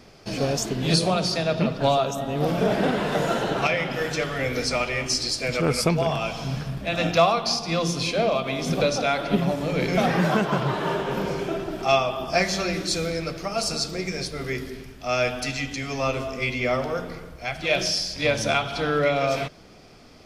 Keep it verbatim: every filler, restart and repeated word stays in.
You just want to stand up and applaud. I encourage everyone in this audience to stand up and something. applaud. And then Dog steals the show. I mean, he's the best actor in the whole movie. uh, actually, so in the process of making this movie, uh, did you do a lot of A D R work after? Yes, yes. After. Uh,